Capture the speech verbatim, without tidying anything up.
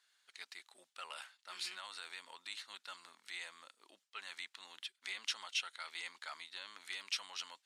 také tie kúpele. Tam mm-hmm. si naozaj viem oddychnúť, tam viem úplne vypnúť, viem, čo ma čaká, viem, kam idem, viem, čo môžem od